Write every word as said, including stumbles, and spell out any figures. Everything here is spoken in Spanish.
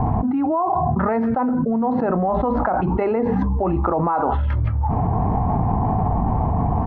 Antiguo restan unos hermosos capiteles policromados.